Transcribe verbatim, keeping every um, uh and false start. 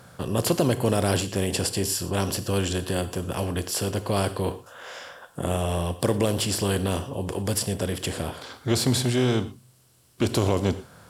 Na co tam jako narážíte nejčastěji v rámci toho, že děláte audit? Co je taková jako uh, problém číslo jedna ob, obecně tady v Čechách? Já si myslím, že je to hlavně